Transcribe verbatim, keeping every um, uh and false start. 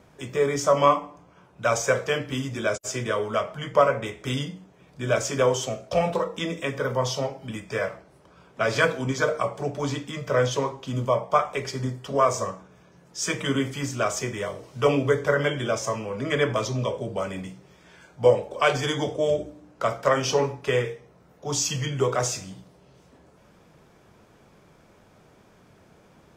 était récemment dans certains pays de la C E D E A O. La plupart des pays de la C E D E A O sont contre une intervention militaire. La junte au Niger a proposé une transition qui ne va pas excéder trois ans, ce que refuse la C E D E A O. Donc, vous êtes terminal de l'Assemblée. Vous n'avez pas de bon, Algérie a une transition qui est civile de Kassigi.